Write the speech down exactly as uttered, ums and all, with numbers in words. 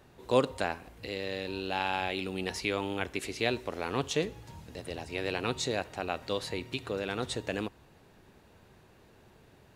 Corta eh, la iluminación artificial por la noche, desde las diez de la noche hasta las doce y pico de la noche tenemos